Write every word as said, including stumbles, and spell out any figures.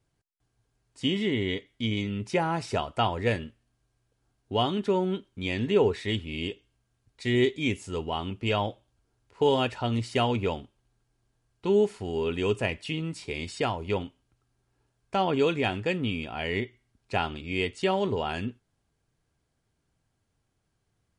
即日引家小到任。王忠年六十余，知一子王彪，颇称骁勇。督府留在军前效用。道有两个女儿，长曰娇鸾。